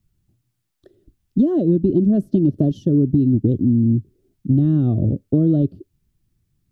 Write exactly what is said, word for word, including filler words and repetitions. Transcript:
Yeah, it would be interesting if that show were being written now, or like